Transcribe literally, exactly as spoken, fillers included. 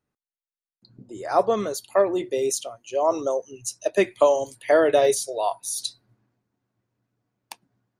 The album is partly based on John Milton's epic poem "Paradise Lost".